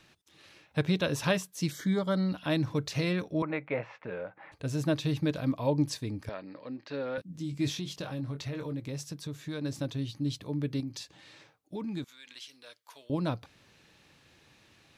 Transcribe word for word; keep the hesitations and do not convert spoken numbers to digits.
Herr Peter, es heißt, Sie führen ein Hotel ohne Gäste. Das ist natürlich mit einem Augenzwinkern. Und äh, die Geschichte, ein Hotel ohne Gäste zu führen, ist natürlich nicht unbedingt ungewöhnlich in der Corona-Pandemie.